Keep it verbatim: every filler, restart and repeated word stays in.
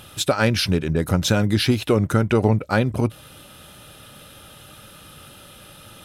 ist der Einschnitt in der Konzerngeschichte und könnte rund ein Prozent